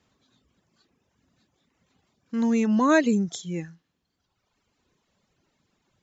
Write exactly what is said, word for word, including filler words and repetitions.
Ну и маленькие.